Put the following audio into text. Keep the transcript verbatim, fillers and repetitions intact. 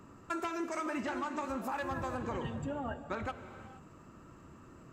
One thousand करो मेरी जान, वन थाउजेंड सारे वन थाउजेंड करो। वेलकम।